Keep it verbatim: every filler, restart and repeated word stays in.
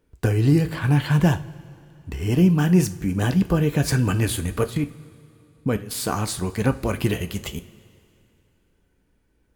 तैलीय खाना खाँदा धेरै मानिस बिमारी परेका छन् भन्ने सुनेपछि मैले सास रोकेर पर्खिरहेकी थिएँ।